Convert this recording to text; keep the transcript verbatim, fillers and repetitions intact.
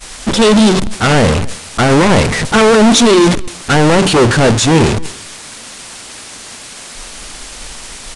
K D. I. I like. O M G. I like your cut G.